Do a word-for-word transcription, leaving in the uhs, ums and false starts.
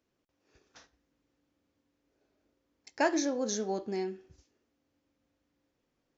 как живут животные